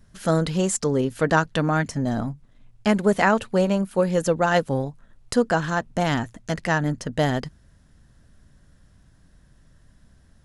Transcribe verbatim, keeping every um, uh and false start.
phoned hastily for Doctor Martineau, and without waiting for his arrival, took a hot bath and got into bed.